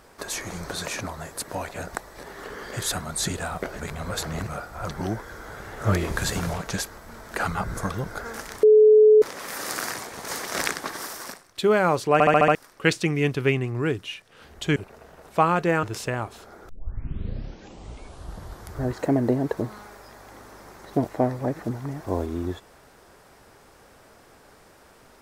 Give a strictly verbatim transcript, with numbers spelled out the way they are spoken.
The shooting position on that spiker, if someone set up, I mustn't have a, a rule. Oh yeah, because he might just come up for a look. Two hours later, cresting the intervening ridge, two far down the south. No, he's coming down to him. He's not far away from him now. Oh, he is.